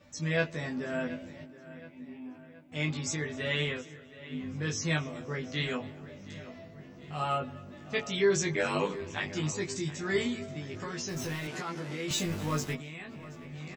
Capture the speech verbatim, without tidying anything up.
Smith, and uh, Angie's here today. Miss him a great deal. Uh, fifty years ago, nineteen sixty-three, the First Cincinnati congregation was began.